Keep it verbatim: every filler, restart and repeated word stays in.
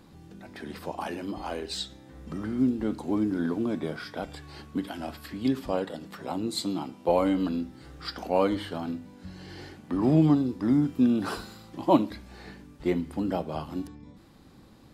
natürlich vor allem als blühende grüne Lunge der Stadt mit einer Vielfalt an Pflanzen, an Bäumen, Sträuchern, Blumen, Blüten und dem wunderbaren